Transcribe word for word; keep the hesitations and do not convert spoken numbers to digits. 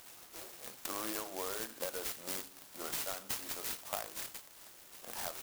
Through your word, let us meet your Son, Jesus Christ, and have